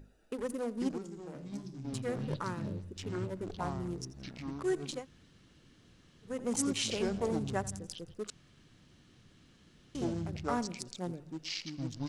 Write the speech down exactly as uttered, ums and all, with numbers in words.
It was in a weeping voice, tearful eyes that she held in unused. Good Geoffrey, witness the shameful injustice with which she and honest woman